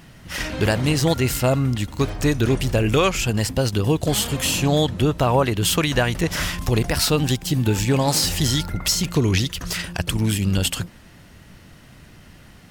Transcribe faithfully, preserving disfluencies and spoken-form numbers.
De la Maison des Femmes du côté de l'hôpital d'Auch, un espace de reconstruction, de parole et de solidarité pour les personnes victimes de violences physiques ou psychologiques. À Toulouse, une structure